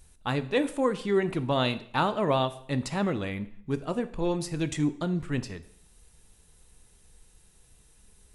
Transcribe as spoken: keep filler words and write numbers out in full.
I have therefore herein combined Al-Araf and Tamerlane with other poems hitherto unprinted.